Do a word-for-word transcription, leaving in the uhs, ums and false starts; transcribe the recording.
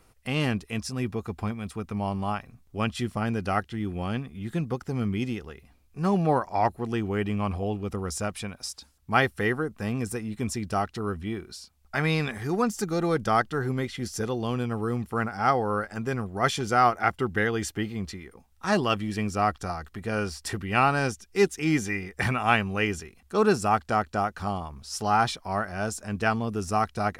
and instantly book appointments with them online. Once you find the doctor you want, you can book them immediately. No more awkwardly waiting on hold with a receptionist. My favorite thing is that you can see doctor reviews. I mean, who wants to go to a doctor who makes you sit alone in a room for an hour and then rushes out after barely speaking to you? I love using ZocDoc because, to be honest, it's easy and I'm lazy. Go to ZocDoc.com slash RS and download the ZocDoc